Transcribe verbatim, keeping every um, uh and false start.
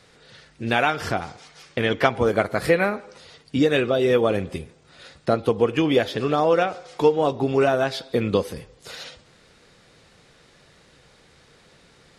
Naranja en el campo de Cartagena y en el Valle de Valentín, tanto por lluvias en una hora como acumuladas en doce.